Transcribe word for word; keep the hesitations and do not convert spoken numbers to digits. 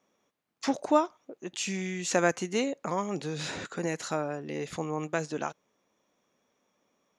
Pourquoi tu ça va t'aider, hein, de connaître, heu, les fondements de base de l'art